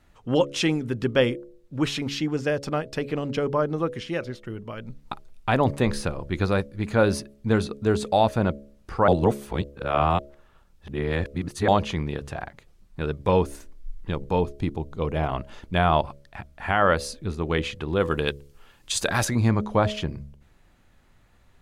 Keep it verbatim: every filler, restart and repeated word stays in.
watching the debate, wishing she was there tonight taking on Joe Biden as well? Because she has history with Biden. I don't think so, because I because there's there's often a uh, launching the attack. You know, that both you know both people go down. Now Harris, is the way she delivered it, just asking him a question.